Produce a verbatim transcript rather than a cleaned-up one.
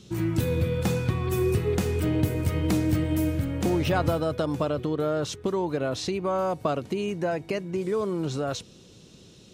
Pujada de temperatures progressiva a partir d'aquest dilluns.